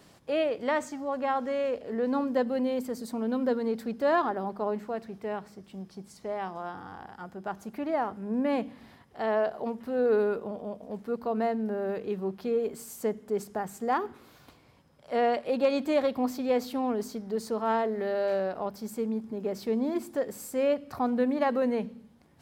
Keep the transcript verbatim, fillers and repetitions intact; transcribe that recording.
Et là, si vous regardez le nombre d'abonnés, ça, ce sont le nombre d'abonnés Twitter. Alors, encore une fois, Twitter, c'est une petite sphère un peu particulière, mais euh, on, peut, on, on peut quand même évoquer cet espace-là. Euh, égalité et réconciliation, le site de Soral, euh, antisémite négationniste, c'est trente-deux mille abonnés.